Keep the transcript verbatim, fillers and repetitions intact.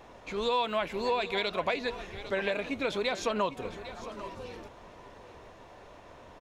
Ayudó, no ayudó, hay que ver otros países, pero los registros de seguridad son otros.